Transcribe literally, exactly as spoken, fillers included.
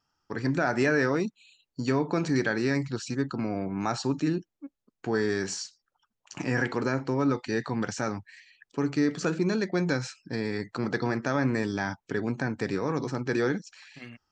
Por ejemplo, a día de hoy, yo consideraría inclusive como más útil, pues, eh, recordar todo lo que he conversado. Porque, pues, al final de cuentas, eh, como te comentaba en el- la pregunta anterior o dos anteriores,